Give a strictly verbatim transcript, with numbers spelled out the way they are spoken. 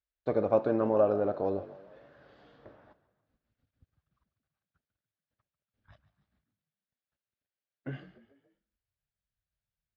So che ti ha fatto innamorare della cosa.